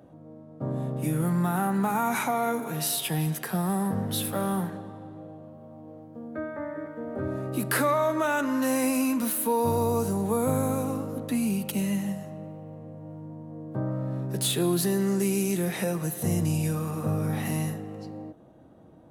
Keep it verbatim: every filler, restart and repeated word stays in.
You remind my heart where strength comes from. You called my name before the world began. A chosen leader held within your hand.